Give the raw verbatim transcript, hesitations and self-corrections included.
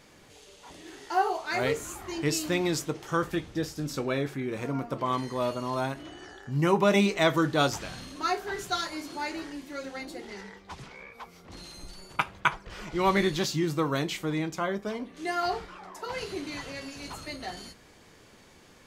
Oh, I right? was thinking... His thing is the perfect distance away for you to hit him with the bomb glove and all that. Nobody ever does that. My first thought is, why didn't you throw the wrench at him? You want me to just use the wrench for the entire thing? No. Tony can do it. I mean, it's been done.